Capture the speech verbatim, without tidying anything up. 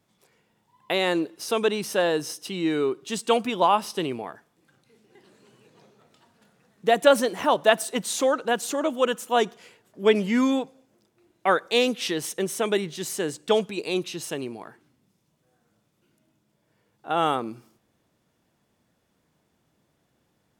and somebody says to you, just don't be lost anymore. That doesn't help. That's it's sort that's sort of what it's like when you are anxious and somebody just says, don't be anxious anymore. Um,